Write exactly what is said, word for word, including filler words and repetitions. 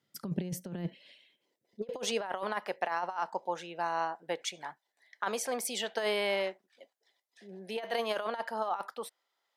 v priestore nepožíva rovnaké práva, ako požíva väčšina. A myslím si, že to je vyjadrenie rovnakého aktu